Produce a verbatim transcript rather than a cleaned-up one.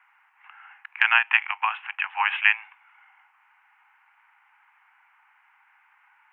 Can I take a bus to Jervois Lane?